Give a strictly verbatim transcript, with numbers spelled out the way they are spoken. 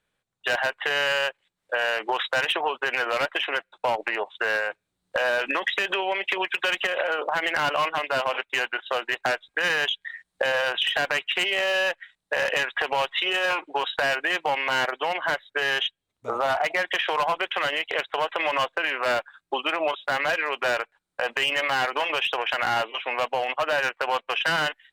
جهت گسترش حوزه نظارتشون اتفاق بیفته. نکته دومی که وجود داره که همین الان هم در حال پیاده سازی هستش، شبکه ارتباطی گسترده با مردم هستش و اگر که شوراها بتونن یک ارتباط مناسبی و حضور مستمری رو در بین مردم داشته باشن اعضاشون و با اونها در ارتباط باشن،